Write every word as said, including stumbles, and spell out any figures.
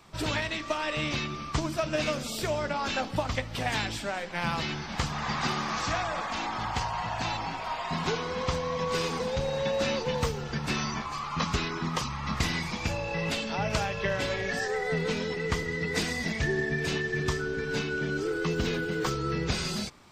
To anybody who's a little short on the fucking cash right now. All right, girlies.